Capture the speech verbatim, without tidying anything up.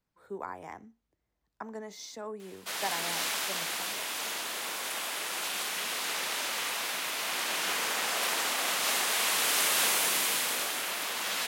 who I am. I'm going to show you that I am independent.